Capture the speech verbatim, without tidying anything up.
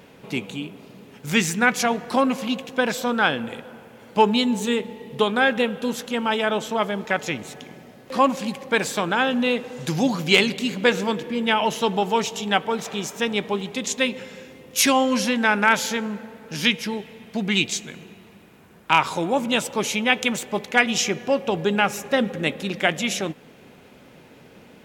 polityki wyznaczał konflikt personalny pomiędzy Donaldem Tuskiem a Jarosławem Kaczyńskim. Konflikt personalny dwóch wielkich, bez wątpienia, osobowości na polskiej scenie politycznej ciąży na naszym życiu publicznym. A Hołownia z Kosiniakiem spotkali się po to, by następne kilkadziesiąt